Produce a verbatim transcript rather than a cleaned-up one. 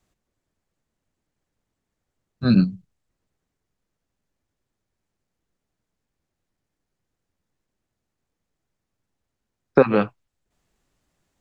Hı. Tabii.